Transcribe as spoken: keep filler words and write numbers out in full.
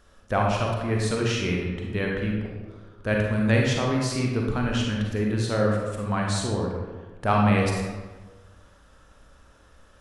thou shalt be associated to their people, that when they shall receive the punishment they deserve from my sword, thou mayest